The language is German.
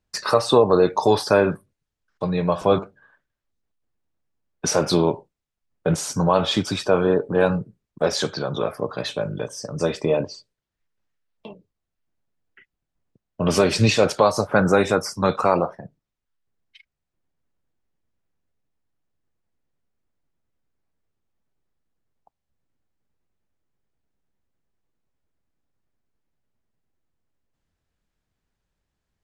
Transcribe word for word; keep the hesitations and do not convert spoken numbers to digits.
ist krass so, aber der Großteil von ihrem Erfolg ist halt so, wenn es normale Schiedsrichter wär, wären, weiß ich, ob die dann so erfolgreich wären in den letzten Jahren, sage ich dir ehrlich. Und das sage ich nicht als Barca-Fan, sage ich als neutraler Fan.